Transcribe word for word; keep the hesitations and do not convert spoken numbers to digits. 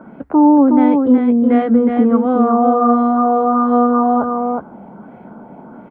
إلا ابتغاء